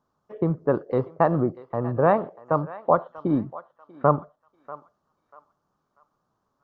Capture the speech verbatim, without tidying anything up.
himself a sandwich and drank some pot tea from